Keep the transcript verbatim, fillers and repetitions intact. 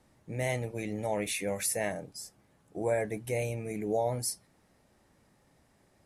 Men will nourish your sands, where the game will once